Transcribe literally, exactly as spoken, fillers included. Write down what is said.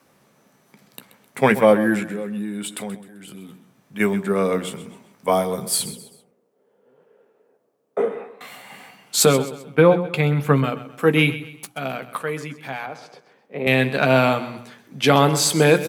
twenty-five years of drug use, twenty years of dealing drugs and violence. So Bill came from a pretty uh, crazy past, and um, John Smith